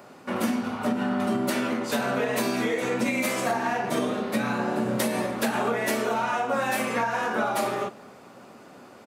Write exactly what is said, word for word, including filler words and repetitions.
จะเป็นคืนที่แสนงดงามแต่เวลาไม่นานเรา